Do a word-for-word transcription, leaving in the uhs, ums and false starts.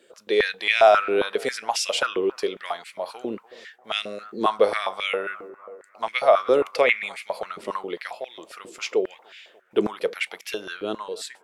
Det, det, är, det finns en massa källor till bra information, men man behöver, man behöver ta in informationen från olika håll för att förstå de olika perspektiven och